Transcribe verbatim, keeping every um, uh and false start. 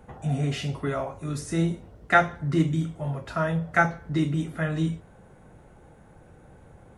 in Haitian Creole. You will say cat débit one more time, cat débit finally.